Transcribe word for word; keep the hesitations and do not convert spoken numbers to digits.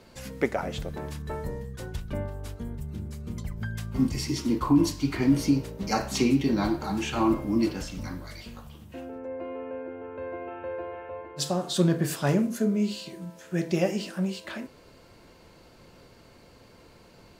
begeistert. Und das ist eine Kunst, die können Sie jahrzehntelang anschauen, ohne dass sie langweilig wird. Es war so eine Befreiung für mich, bei der ich eigentlich kein